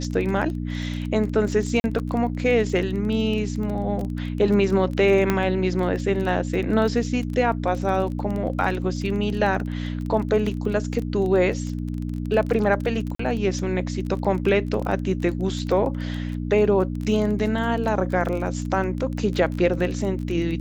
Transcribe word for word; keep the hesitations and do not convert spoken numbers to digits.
estoy mal. Entonces siento como que es el mismo, el mismo tema, el mismo desenlace. No sé si te ha pasado como algo similar con películas que tú ves la primera película y es un éxito completo, a ti te gustó, pero tienden a alargarlas tanto que ya pierde el sentido y